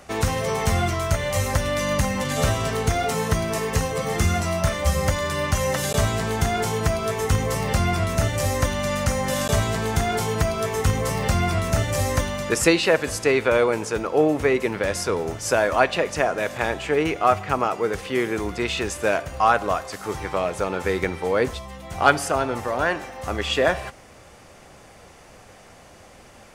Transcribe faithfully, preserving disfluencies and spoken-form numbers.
The Sea Shepherd Steve Irwin's an all-vegan vessel, so I checked out their pantry. I've come up with a few little dishes that I'd like to cook if I was on a vegan voyage. I'm Simon Bryant, I'm a chef.